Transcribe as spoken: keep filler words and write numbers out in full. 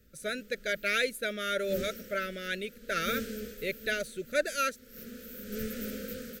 बसंत कटाई समारोहक प्रामाणिकता एकटा सुखद आश्चर्य